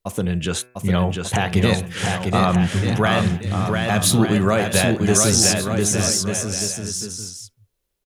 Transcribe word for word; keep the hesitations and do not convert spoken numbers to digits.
Nothing and just you know just pack it in, pack it um, in. Brad, um, Brad, absolutely right. Absolutely that this right. is this is this is this is.